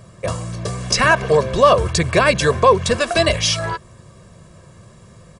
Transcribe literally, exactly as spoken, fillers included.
Tap or blow to guide your boat to the finish.